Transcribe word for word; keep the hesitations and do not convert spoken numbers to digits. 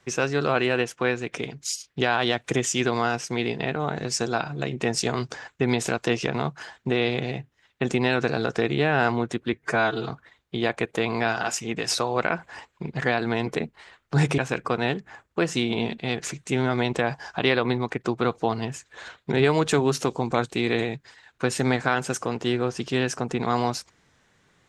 Quizás yo lo haría después de que ya haya crecido más mi dinero. Esa es la, la intención de mi estrategia, ¿no? De el dinero de la lotería, multiplicarlo. Y ya que tenga así de sobra, realmente, pues qué hacer con él. Pues sí, efectivamente ha- haría lo mismo que tú propones. Me dio mucho gusto compartir, eh, pues, semejanzas contigo. Si quieres, continuamos